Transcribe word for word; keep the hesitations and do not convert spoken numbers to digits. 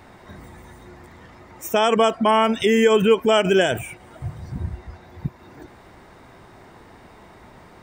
Star Batman iyi yolculuklar diler.